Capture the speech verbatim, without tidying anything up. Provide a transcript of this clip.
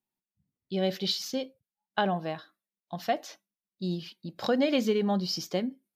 il réfléchissait à l'envers. En fait, il, il prenait les éléments du système,